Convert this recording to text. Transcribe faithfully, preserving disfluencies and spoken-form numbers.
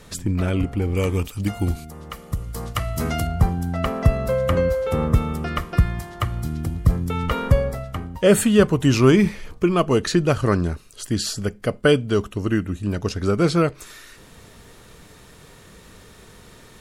στην άλλη πλευρά του Ατλαντικού. Έφυγε από τη ζωή πριν από εξήντα χρόνια, στις δεκαπέντε Οκτωβρίου του χίλια εννιακόσια εξήντα τέσσερα,